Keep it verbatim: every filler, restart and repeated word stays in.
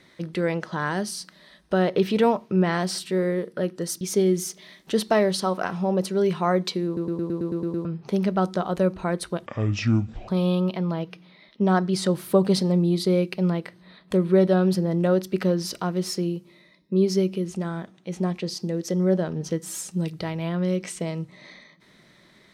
like during class. But if you don't master like the pieces just by yourself at home, it's really hard to think about the other parts as you're playing and like not be so focused on the music and like the rhythms and the notes, because obviously music is not is not just notes and rhythms. It's like dynamics and